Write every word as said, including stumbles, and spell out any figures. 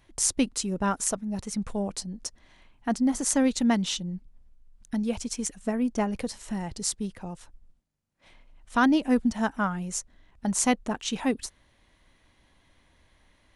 to speak to you about something that is important and necessary to mention, and yet it is a very delicate affair to speak of." Fanny opened her eyes and said that she hoped